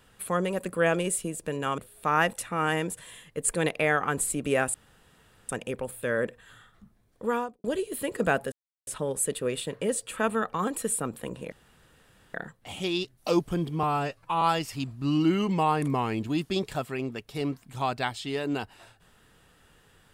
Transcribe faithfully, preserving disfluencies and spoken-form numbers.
Performing at the Grammys. He's been nominated five times. It's going to air on C B S on April third. Rob, what do you think about this, this whole situation? Is Trevor onto something here? He opened my eyes. He blew my mind. We've been covering the Kim Kardashian